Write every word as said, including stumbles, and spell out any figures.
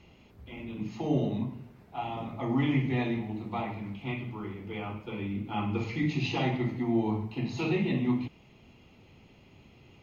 and inform um, a really valuable debate in Canterbury about the um, the future shape of your city and your